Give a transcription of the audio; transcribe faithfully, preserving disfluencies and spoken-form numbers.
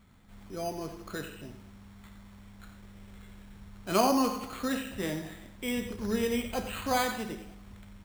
The almost Christian. An almost Christian is really a tragedy.